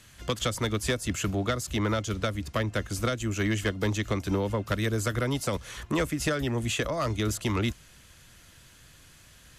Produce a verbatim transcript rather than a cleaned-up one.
Podczas negocjacji przy bułgarskiej menadżer Dawid Pańtak zdradził, że Jóźwiak będzie kontynuował karierę za granicą. Nieoficjalnie mówi się o angielskim lit.